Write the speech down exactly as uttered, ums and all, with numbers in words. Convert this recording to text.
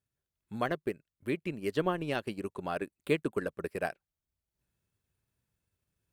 மணப்பெண் வீட்டின் எஜமானியாக இருக்குமாறு கேட்டுக் கொள்ளப்படுகிறார்.